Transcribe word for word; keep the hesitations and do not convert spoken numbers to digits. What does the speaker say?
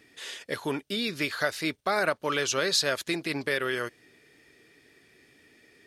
Έχουν ήδη χαθεί πάρα πολλές ζωές σε αυτήν την περιοχή.